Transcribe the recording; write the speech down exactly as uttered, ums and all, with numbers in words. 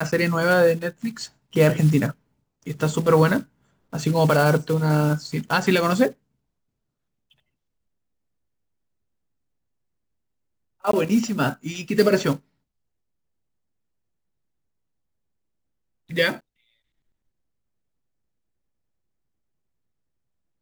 serie nueva de Netflix que es argentina. Y está súper buena. Así como para darte una... sí- Ah, ¿sí la conoces? Ah, buenísima. ¿Y qué te pareció? ¿Ya?